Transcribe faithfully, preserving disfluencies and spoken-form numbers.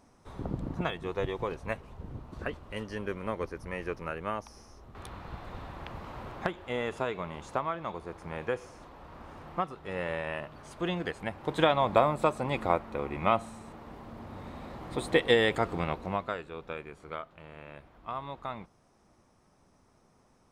かなり状態良好ですね。はい、エンジンルームのご説明以上となります。はい、えー、最後に下回りのご説明です。まず、えー、スプリングですね。こちらのダウンサスに変わっております。そして、えー、各部の細かい状態ですが、えー、アーム関係